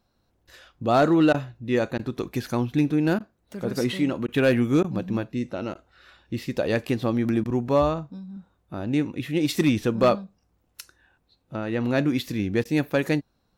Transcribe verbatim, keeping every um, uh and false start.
barulah dia akan tutup kes kaunseling tu, Ina. Katakan isteri nak bercerai juga, mm-hmm. mati-mati tak nak, isteri tak yakin suami boleh berubah. Mm-hmm. Ha, ni isunya isteri sebab mm-hmm. uh, yang mengadu isteri. Biasanya failkan